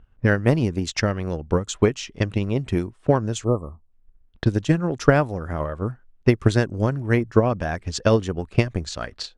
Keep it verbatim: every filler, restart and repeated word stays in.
There are many of these charming little brooks which, emptying into, form this river. To the general traveler, however, they present one great drawback as eligible camping sites.